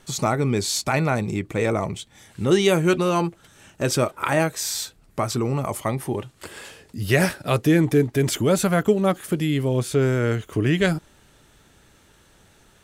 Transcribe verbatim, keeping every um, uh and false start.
Så snakkede med Steinlein i Player Lounge. Noget, I har hørt noget om? Altså Ajax, Barcelona og Frankfurt. Ja, og den, den, den skulle altså være god nok, fordi vores øh, kollega